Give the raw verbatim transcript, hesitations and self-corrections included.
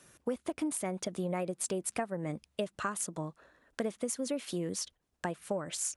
with the consent of the United States government, if possible, but if this was refused, by force.